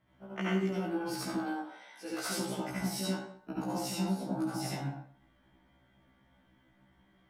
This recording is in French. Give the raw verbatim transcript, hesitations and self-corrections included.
Indépendamment de ce qu'on a, que ce soit conscient, inconscient ou inconsciemment.